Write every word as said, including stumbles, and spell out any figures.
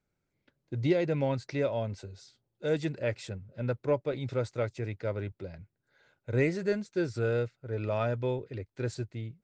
The D A demands clear answers, urgent action, and a proper infrastructure recovery plan. Residents deserve reliable electricity